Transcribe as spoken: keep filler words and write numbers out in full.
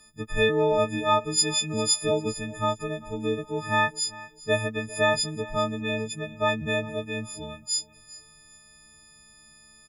The payroll of the opposition was filled with incompetent political hacks that had been fastened upon the management by men of influence.